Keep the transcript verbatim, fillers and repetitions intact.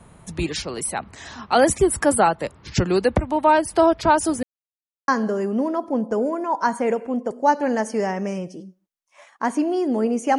збільшилися. Але слід сказати, що люди прибувають з того часу з de un uno punto uno a cero punto cuatro en la ciudad de Medellín. Asimismo, iniciamos